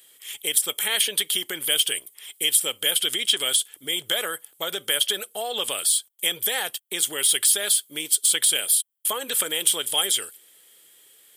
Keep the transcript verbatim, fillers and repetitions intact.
It's the passion to keep investing. It's the best of each of us made better by the best in all of us. And that is where success meets success. Find a financial advisor